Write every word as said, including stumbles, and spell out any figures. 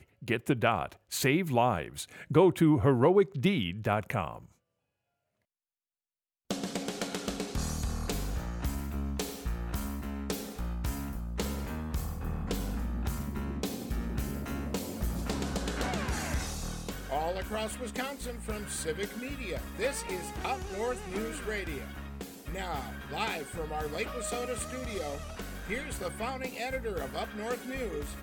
Get the dot. Save lives. Go to heroic deed dot com. All across Wisconsin from Civic Media, this is Up North News Radio. Now, live from our Lake Wissota studio, here's the founding editor of Up North News,